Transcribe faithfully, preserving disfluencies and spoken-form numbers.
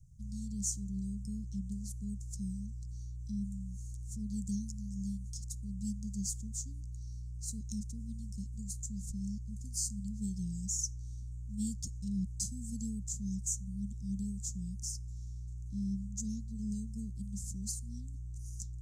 need is your logo and Nosebode file. Um, for the download link, it will be in the description. So after when you got those three files, open Sony Vegas, make uh, two video tracks and one audio tracks. Um, drag your logo in the first one,